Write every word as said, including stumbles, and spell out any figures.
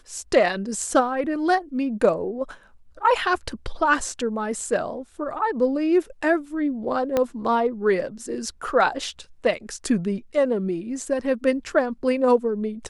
Stand aside and let me go. I have to plaster myself, for I believe every one of my ribs is crushed, thanks to the enemies that have been trampling over me